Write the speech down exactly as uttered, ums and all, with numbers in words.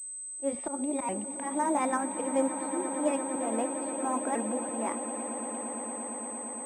Ils sont bilingues, parlant la langue evenki y equivalente ou encore boukia.